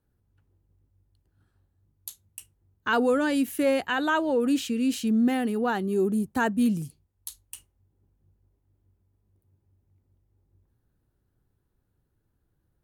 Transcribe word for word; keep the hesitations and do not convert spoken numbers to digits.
Àwòrán ife aláwọ̀ oríṣiríṣi mẹ́rin wà ní orí tábìlì.